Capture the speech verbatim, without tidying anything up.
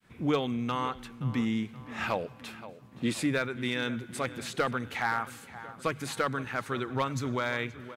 will not be helped. You see that at the end? It's like the stubborn calf. It's like the stubborn heifer that runs away